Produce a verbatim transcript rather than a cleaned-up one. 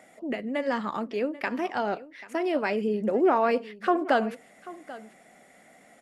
Định nên là họ, kiểu, cảm thấy, ờ, có như vậy thì đủ rồi, không cần